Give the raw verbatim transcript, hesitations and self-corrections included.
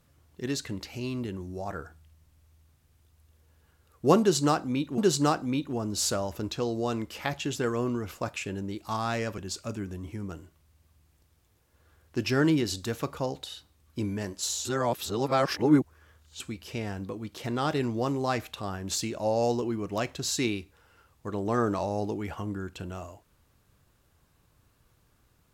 It is contained in water. One does not meet one does not meet oneself until one catches their own reflection in the eye of what is other than human. The journey is difficult, immense. We can, but we cannot in one lifetime see all that we would like to see or to learn all that we hunger to know.